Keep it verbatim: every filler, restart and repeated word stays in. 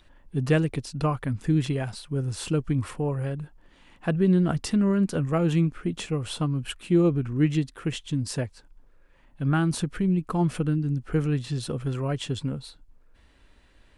the delicate dark enthusiast with a sloping forehead, had been an itinerant and rousing preacher of some obscure but rigid Christian sect, a man supremely confident in the privileges of his righteousness.